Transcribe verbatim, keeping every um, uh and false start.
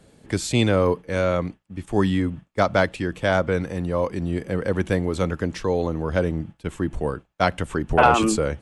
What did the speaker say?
casino um, before you got back to your cabin and you and you everything was under control and we're heading to Freeport, back to Freeport, um, I should say.